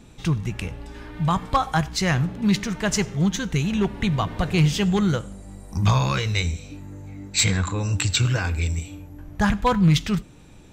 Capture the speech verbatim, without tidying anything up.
মৃত্যুর দিকে। বাপ্পা আর চ্যাম্প মিষ্টুর কাছে পৌঁছতেই লোকটি বাপ্পাকে হেসে বলল, ভয় নেই, সেরকম কিছু লাগেনি। তারপর মিষ্টুর